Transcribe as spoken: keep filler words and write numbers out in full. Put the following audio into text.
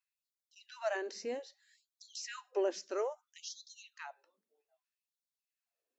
protuberàncies del seu plastró a sota del cap.